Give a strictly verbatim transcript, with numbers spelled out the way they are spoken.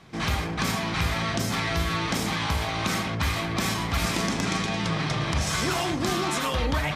No rules, no